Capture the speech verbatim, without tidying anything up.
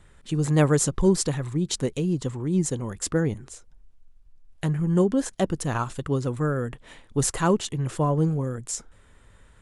She was never supposed to have reached the age of reason or experience. And her noblest epitaph, it was averred, was couched in the following words: